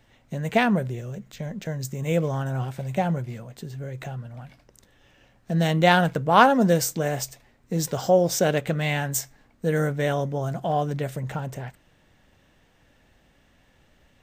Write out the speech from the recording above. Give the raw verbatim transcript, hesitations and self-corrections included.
in the camera view. It turns the enable on and off in the camera view, which is a very common one. And then down at the bottom of this list is the whole set of commands that are available in all the different contacts.